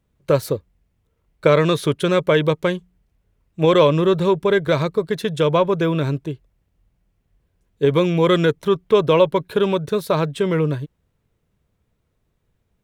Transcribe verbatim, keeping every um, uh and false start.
ଦାସ, କାରଣ ସୂଚନା ପାଇବା ପାଇଁ ମୋର ଅନୁରୋଧ ଉପରେ ଗ୍ରାହକ କିଛି ଜବାବ ଦେଉନାହାନ୍ତି, ଏବଂ ମୋର ନେତୃତ୍ୱ ଦଳ ପକ୍ଷରୁ ମଧ୍ୟ ସାହାଯ୍ୟ ମିଳୁନାହିଁ।